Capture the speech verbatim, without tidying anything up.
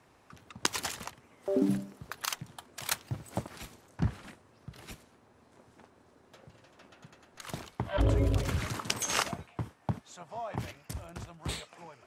Surviving earns them redeployment.